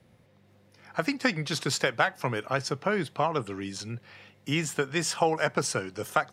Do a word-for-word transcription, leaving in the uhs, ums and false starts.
I think taking just a step back from it, I suppose part of the reason is that this whole episode, the fact